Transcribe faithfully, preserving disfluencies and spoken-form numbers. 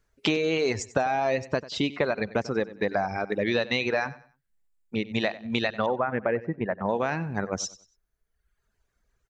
que está esta chica, la reemplazo de, de la, de la Viuda Negra, Mi- Mila- Milanova, me parece, Milanova, algo así.